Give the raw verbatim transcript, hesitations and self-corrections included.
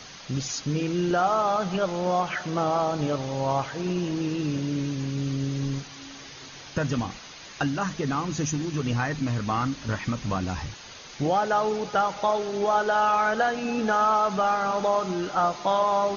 بسم الله الرحمن الرحیم۔ ترجمہ، اللہ کے نام سے شروع جو نہایت مہربان رحمت والا ہے۔ وَلَوْ تَقَوَّلَ عَلَيْنَا بَعْضَ الْأَقَاوِيلِ